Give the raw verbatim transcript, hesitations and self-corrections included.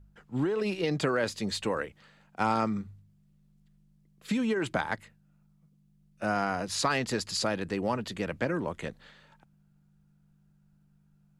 Really interesting story. Um, a few years back, uh, scientists decided they wanted to get a better look at